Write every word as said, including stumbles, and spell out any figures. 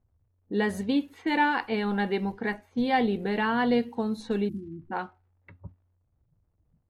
La Svizzera è una democrazia liberale consolidata.